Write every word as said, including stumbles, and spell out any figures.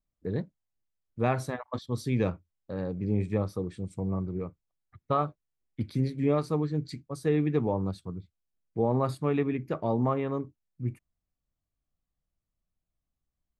Versay Anlaşması'yla e, Birinci Dünya Savaşı'nı sonlandırıyor. Hatta İkinci Dünya Savaşı'nın çıkma sebebi de bu anlaşmadır. Bu anlaşmayla birlikte Almanya'nın bütün